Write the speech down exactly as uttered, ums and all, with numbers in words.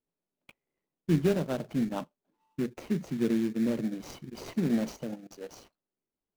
Iger ɣer temda, yeṭṭef-itt gar yedmaren-is, yessuden-as tawenza-s.